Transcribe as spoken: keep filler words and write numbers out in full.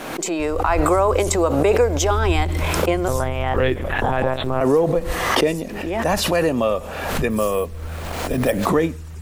to you, I grow into a bigger giant in the land. Right. That's my Nairobi, Kenya. Yeah. That's where them, uh, them, uh, that great